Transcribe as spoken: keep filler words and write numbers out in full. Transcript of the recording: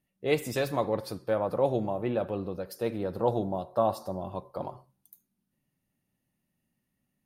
Eestis esmakordselt peavad rohumaa viljapõldudeks tegijad rohumaad taastama hakkama.